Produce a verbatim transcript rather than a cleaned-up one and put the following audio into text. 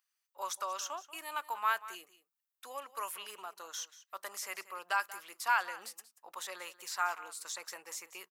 Ωστόσο, είναι ένα κομμάτι του όλου προβλήματος όταν είσαι reproductively challenged, όπως έλεγε και η Charlotte στο Sex and the City,